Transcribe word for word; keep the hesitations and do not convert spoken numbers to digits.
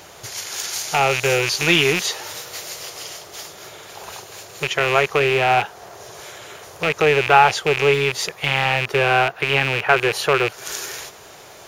of those leaves, which are likely uh, likely the basswood leaves. And uh, again, we have this sort of